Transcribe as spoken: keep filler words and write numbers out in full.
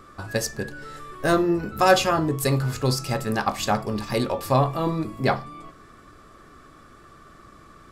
Wespit. Ähm, Wahlschaden mit Senkaufstoß, Kehrtwende, Abschlag und Heilopfer. Ähm, ja.